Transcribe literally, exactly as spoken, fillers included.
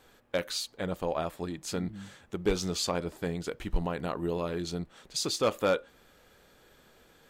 ex-N F L athletes and mm-hmm. the business side of things that people might not realize, and just the stuff that